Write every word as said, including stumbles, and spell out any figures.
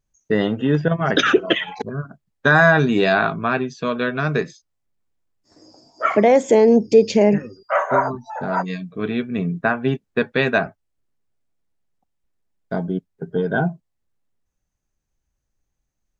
Thank you so much. Dalia Marisol Hernandez. Present, teacher. Dalia, good evening. David Tepeda. David Tepeda.